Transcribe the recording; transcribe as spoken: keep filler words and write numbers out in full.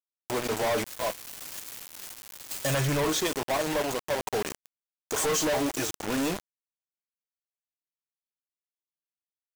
bring the volume up. And as you notice here, the volume levels are color-coded. The first level is green,